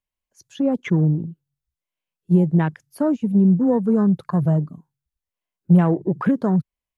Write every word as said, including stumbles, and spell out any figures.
z przyjaciółmi. Jednak coś w nim było wyjątkowego. Miał ukrytą